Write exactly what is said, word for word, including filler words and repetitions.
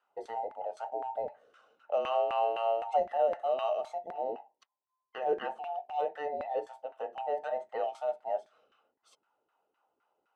Ese grupo de Sagunto. Yo creo que eso no. Pero definitivamente las expectativas de los países, pues,